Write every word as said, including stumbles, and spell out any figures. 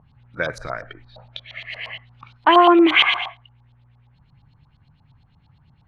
that side piece? Um...